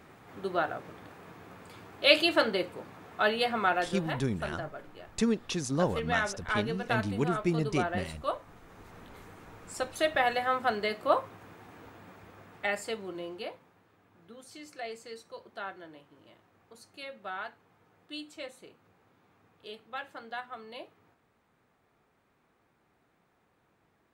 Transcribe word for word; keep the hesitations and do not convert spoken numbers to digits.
दोबारा बोले एक ही फंदे को, और ये हमारा जो है फंदा बढ़ गया। Two inches lower, Master Penny, and he would have been a dead man. सबसे पहले हम फंदे को ऐसे बुनेंगे, दूसरी सिलाई से इसको उतारना नहीं है। उसके बाद पीछे से एक बार फंदा हमने